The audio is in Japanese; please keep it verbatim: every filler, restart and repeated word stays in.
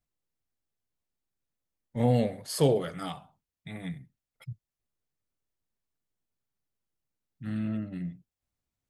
うん、そうやな。うん。うん。